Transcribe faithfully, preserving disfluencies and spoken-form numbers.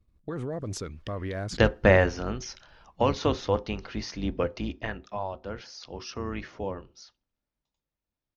Where's Robinson? Bobby asked. The peasants also sought increased liberty and other social reforms.